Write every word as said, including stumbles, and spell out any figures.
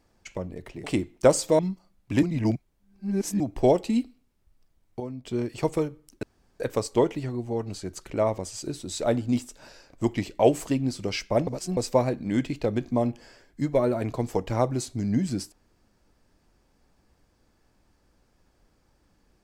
spannend erklärt. Okay, das war Blinilluminous-Porti und äh, ich hoffe, es ist etwas deutlicher geworden, ist jetzt klar, was es ist. Es ist eigentlich nichts wirklich Aufregendes oder Spannendes, aber es war halt nötig, damit man überall ein komfortables Menüsystem